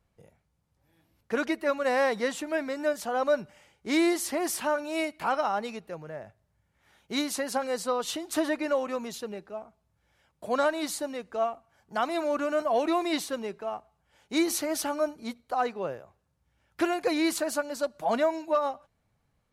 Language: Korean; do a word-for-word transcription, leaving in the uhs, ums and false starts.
예. 그렇기 때문에 예수님을 믿는 사람은 이 세상이 다가 아니기 때문에, 이 세상에서 신체적인 어려움이 있습니까? 고난이 있습니까? 남이 모르는 어려움이 있습니까? 이 세상은 있다 이거예요. 그러니까 이 세상에서 번영과